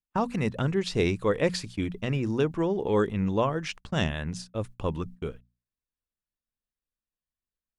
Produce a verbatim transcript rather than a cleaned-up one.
How can it undertake or execute any liberal or enlarged plans of public good?